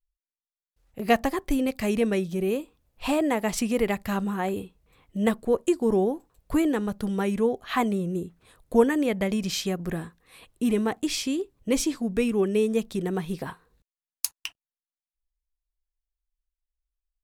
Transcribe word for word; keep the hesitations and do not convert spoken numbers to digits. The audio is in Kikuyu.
Gatagatĩ-inĩ ka irĩma igĩrĩ hena gacigĩrĩra ka maĩ, nakuo igũrũ kwĩna matu mairũ hanini, kuonania dalili cia mbura. Irĩma ici nĩ cihumbĩirwo nĩ nyeki na mahiga.